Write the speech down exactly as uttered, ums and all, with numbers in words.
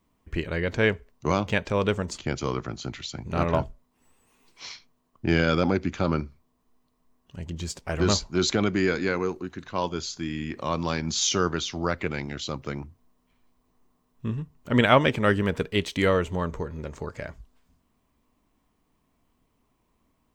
Pete, I gotta tell you, well, can't tell a difference. Can't tell a difference. Interesting. Not okay. at all. Yeah, that might be coming. I could just, I don't there's, know. There's going to be a, yeah, well, we could call this the online service reckoning or something. Mm-hmm. I mean, I'll make an argument that H D R is more important than four K.